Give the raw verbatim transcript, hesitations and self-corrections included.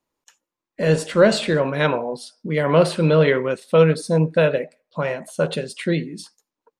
As terrestrial mammals, we are most familiar with photosynthetic plants such as trees.